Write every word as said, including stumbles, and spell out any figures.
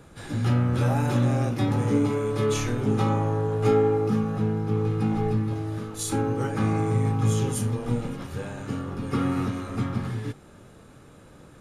That had made it true. Some brains just won't that way.